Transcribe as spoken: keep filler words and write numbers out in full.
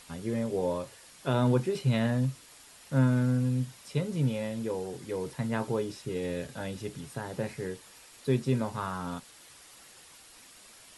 啊，因为我，嗯、我之前，嗯，前几年有有参加过一些，嗯、一些比赛，但是最近的话，